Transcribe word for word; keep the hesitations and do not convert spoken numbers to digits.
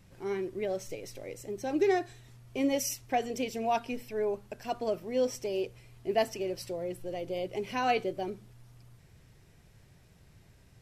on real estate stories. And so I'm going to, in this presentation, walk you through a couple of real estate investigative stories that I did and how I did them.